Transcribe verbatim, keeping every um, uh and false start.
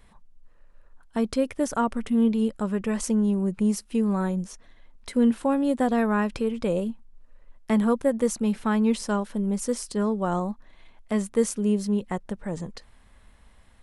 I take this opportunity of addressing you with these few lines to inform you that I arrived here today, and hope that this may find yourself and Missus Still well, as this leaves me at the present.